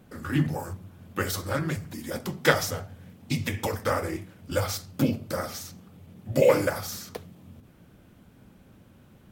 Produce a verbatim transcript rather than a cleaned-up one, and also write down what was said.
En Reborn, personalmente iré a tu casa y te cortaré las putas bolas.